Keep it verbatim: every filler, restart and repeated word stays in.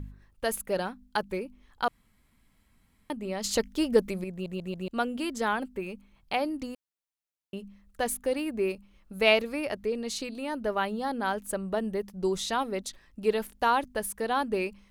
ਤਸਕਰਾਂ ਅਤੇ ਅਪਰਾਧੀਆਂ ਦੀਆਂ ਸ਼ੱਕੀ ਗਤੀਵਿਧੀਆਂ ਮੰਗੇ ਜਾਣ ਤੇ ਐੱਨ ਡੀ ਆਰ ਨੇ ਤਸਕਰੀ ਦੇ ਵੇਰਵੇ ਅਤੇ ਨਸ਼ੀਲੀਆਂ ਦਵਾਈਆਂ ਨਾਲ ਸਬੰਧਿਤ ਦੋਸ਼ਾਂ ਵਿੱਚ ਗ੍ਰਿਫਤਾਰ ਤਸਕਰਾਂ ਦੇ